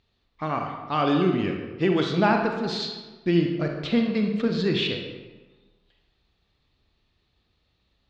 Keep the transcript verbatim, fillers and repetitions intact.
Ah, hallelujah. He was not the, the attending physician.